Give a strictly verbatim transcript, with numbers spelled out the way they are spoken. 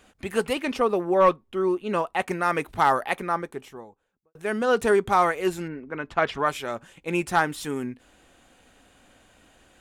because they control the world through, you know, economic power, economic control. Their military power isn't going to touch Russia anytime soon.